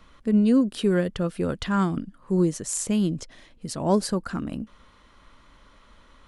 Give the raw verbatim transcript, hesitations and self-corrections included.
The new curate of your town, who is a saint, is also coming.